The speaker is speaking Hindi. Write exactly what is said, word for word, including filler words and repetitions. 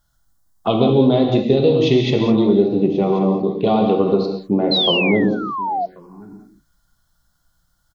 अगर वो मैच जीते तो अभिषेक शर्मा की वजह से जीता होगा, मतलब क्या जबरदस्त मैच था वो। मैं